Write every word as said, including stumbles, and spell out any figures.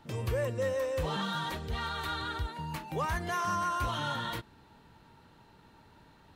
Tuvele Bwana Bwana